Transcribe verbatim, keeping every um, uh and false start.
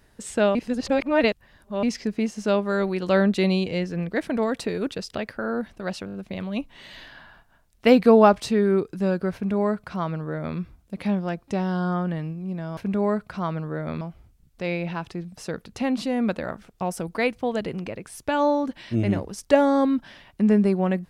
So we finished with it. Well, piece the piece is over. We learn Ginny is in Gryffindor too, just like her, the rest of the family. They go up to the Gryffindor common room. They're kind of like down and, you know, Gryffindor common room. They have to serve detention, but they're also grateful they didn't get expelled. Mm-hmm. They know it was dumb. And then they want to